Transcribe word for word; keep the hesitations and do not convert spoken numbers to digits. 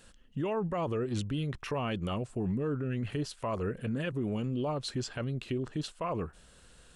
Your brother is being tried now for murdering his father, and everyone loves his having killed his father.